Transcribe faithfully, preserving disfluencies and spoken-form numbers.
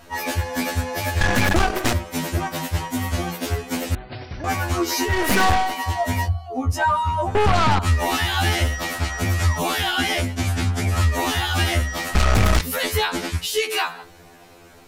Ushizo utawaua. Oya we, oya we, oya we. Feta, shika.